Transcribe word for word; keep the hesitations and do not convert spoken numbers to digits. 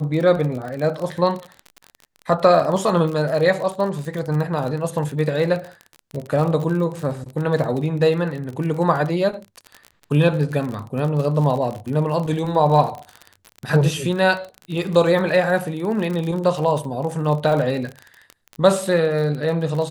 كبيره بين العائلات اصلا. حتى بص انا من الارياف اصلا، ففكره ان احنا قاعدين اصلا في بيت عيله والكلام ده كله، ف- فكنا متعودين دايما ان كل جمعه ديت كلنا بنتجمع، كلنا بنتغدى مع بعض، كلنا بنقضي اليوم مع بعض. محدش فينا يقدر يعمل اي حاجه في اليوم، لان اليوم ده خلاص معروف ان هو بتاع العيله. بس آه، الايام دي خلاص